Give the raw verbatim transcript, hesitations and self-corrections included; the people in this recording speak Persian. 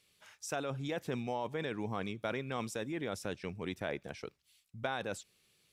صلاحیت معاون روحانی برای نامزدی ریاست جمهوری تایید نشد. بعد از